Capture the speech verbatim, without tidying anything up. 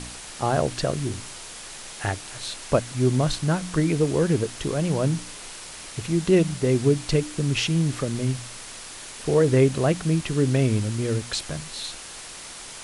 I'll tell you, Agnes, but you must not breathe a word of it to anyone. If you did, they would take the machine from me, for they'd like me to remain a mere expense.